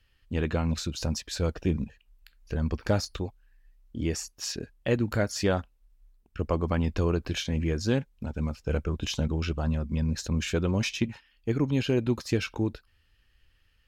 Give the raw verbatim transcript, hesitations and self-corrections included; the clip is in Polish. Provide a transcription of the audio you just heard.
nielegalnych substancji psychoaktywnych. Celem podcastu jest edukacja, propagowanie teoretycznej wiedzy na temat terapeutycznego używania odmiennych stanów świadomości, jak również redukcja szkód